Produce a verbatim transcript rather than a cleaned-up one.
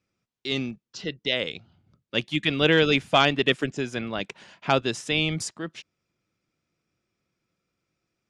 in today. Like, you can literally find the differences in, like, how the same script